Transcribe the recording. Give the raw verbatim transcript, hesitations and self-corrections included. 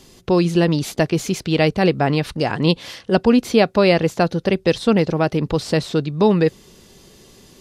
islamista che si ispira ai talebani afghani. La polizia ha poi arrestato tre persone trovate in possesso di bombe.